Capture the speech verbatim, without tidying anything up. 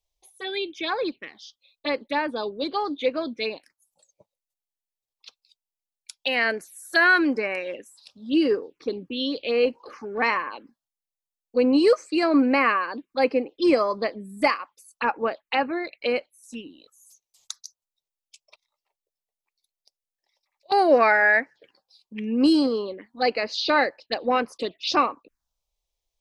silly jellyfish that does a wiggle jiggle dance. And some days you can be a crab. When you feel mad, like an eel that zaps at whatever it sees. Or mean, like a shark that wants to chomp